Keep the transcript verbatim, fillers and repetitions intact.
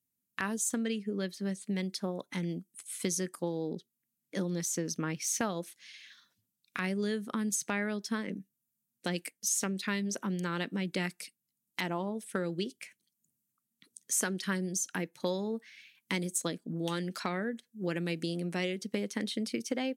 as somebody who lives with mental and physical illnesses myself, I live on spiral time. Like sometimes I'm not at my deck at all for a week. Sometimes I pull and it's like one card. What am I being invited to pay attention to today?